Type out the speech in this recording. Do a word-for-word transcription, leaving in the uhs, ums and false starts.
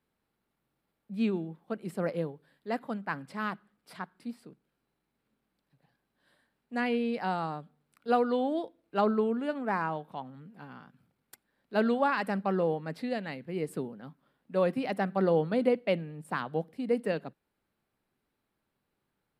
ยิวคนอิสราเอลและคนต่างชาติชัดที่สุดในเอ่อเรารู้เรารู้เรื่องราวของอ่าเรารู้ว่าอาจารย์เปาโลมาเชื่อในพระเยซูเนาะโดยที่อาจารย์เปาโลไม่ได้เป็นสาวกที่ได้เจอกับ